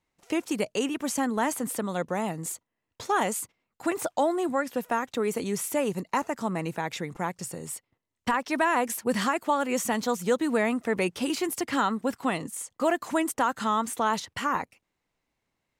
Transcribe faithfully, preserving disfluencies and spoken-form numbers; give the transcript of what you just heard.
fifty to eighty percent less than similar brands. Plus, Quince only works with factories that use safe and ethical manufacturing practices. Pack your bags with high-quality essentials you'll be wearing for vacations to come with Quince. Go to quince.com slash pack